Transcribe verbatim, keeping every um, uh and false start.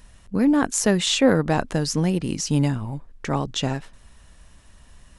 "We're not so sure about those ladies, you know," drawled Jeff.